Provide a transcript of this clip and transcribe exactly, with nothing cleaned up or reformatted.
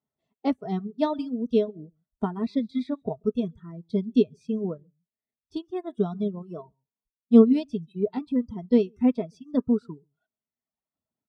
F M 一零五点五 法拉盛之声广播电台整点新闻。今天的主要内容有：纽约警局安全团队开展新的部署，